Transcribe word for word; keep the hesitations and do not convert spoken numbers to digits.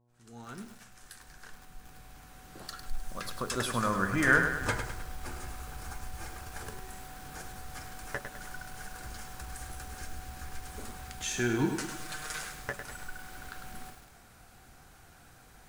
one. Let's put this one over here. Two.